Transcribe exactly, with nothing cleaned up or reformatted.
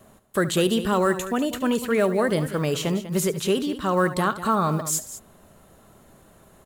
For J D Power twenty twenty-three award information, visit j d power dot com.